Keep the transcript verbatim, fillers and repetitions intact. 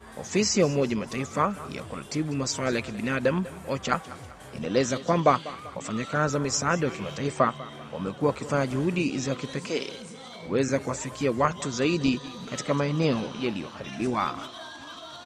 Ofisi ya Umoja Mataifa ya kuratibu masuala ya kibinadamu OCHA inaeleza kwamba wafanyakazi wa misaada wa kimataifa wamekuwa wakifanya juhudi za kipekee kuweza kuwafikia watu zaidi katika maeneo yaliyoharibiwa.